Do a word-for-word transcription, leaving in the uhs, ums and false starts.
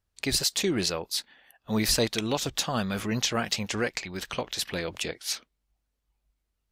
gives us two results, and we've saved a lot of time over interacting directly with clock display objects.